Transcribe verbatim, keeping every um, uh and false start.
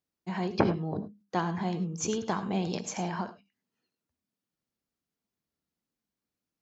喺屯門，但係唔知搭咩嘢車去